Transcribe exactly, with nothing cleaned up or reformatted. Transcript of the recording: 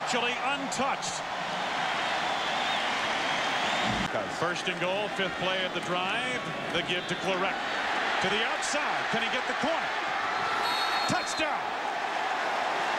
Chile untouched. First and goal, fifth play of the drive. The give to Clarett. To the outside. Can he get the corner? Touchdown!